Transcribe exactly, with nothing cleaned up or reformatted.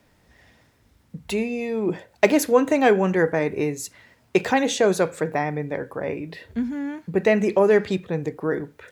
Do you... I guess one thing I wonder about is it kind of shows up for them in their grade. Mm-hmm. But then the other people in the group,